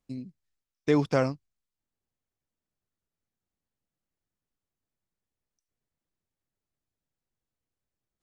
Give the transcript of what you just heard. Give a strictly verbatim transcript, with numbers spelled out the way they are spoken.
Mm. ¿Te gustaron?